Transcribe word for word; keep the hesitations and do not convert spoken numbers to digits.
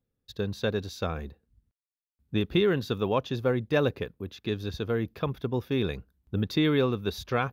and set it aside. The appearance of the watch is very delicate, which gives us a very comfortable feeling. The material of the strap